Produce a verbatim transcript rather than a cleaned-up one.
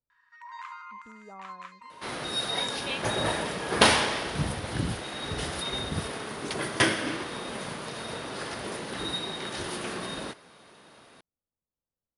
beyond.